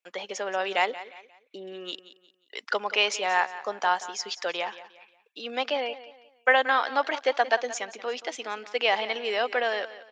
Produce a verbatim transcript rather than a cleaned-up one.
antes de que se vuelva viral, y como que decía, contaba así su historia, y me quedé, pero no, no presté tanta atención, tipo, viste así cuando te quedas en el video, pero